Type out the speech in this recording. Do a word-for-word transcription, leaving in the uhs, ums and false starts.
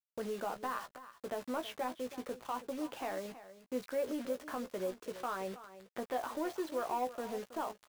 when he got back. With as much scratch as he could possibly carry, he was greatly discomfited to find that the horses were all for himself,